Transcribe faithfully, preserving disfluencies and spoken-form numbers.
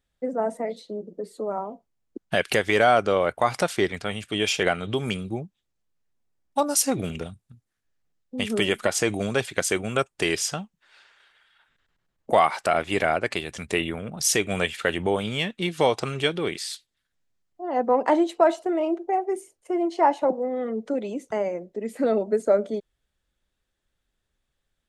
Fiz lá certinho pro pessoal. É, porque a virada, ó, é quarta-feira, então a gente podia chegar no domingo ou na segunda. A gente podia Uhum. ficar segunda, e fica segunda, terça, quarta a virada, que é dia trinta e um, segunda a gente fica de boinha e volta no dia dois. É, é bom. A gente pode também pra ver se se a gente acha algum turista, é, turista não, o pessoal que